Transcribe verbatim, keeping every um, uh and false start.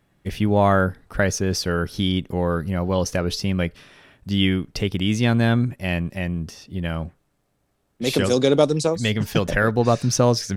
if you are Crisis or Heat or, you know, well-established team, like, do you take it easy on them and, and, you know, make show, them feel good about themselves, make them feel terrible about themselves? Because I'm